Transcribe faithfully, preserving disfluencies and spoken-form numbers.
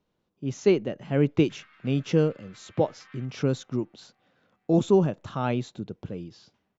He said that heritage nature and sports interest groups also have ties to the place